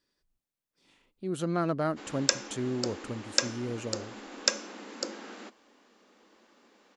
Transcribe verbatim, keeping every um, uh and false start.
He was a man about twenty-two or twenty-three years old.